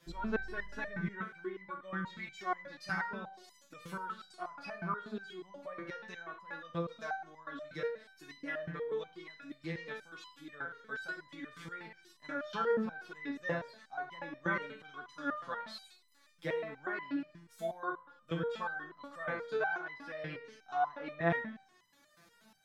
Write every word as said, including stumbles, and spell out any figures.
So as I said, second heater three, we're going to be trying to tackle the first uh, ten verses. We won't quite get there. I'll tell you a little bit about that more as we get to the end. But we're looking at the beginning of First Peter or Second Peter three, and our sermon title today is this: uh, "Getting Ready for the Return of Christ." Getting ready for the return of Christ. To that I say, uh, Amen.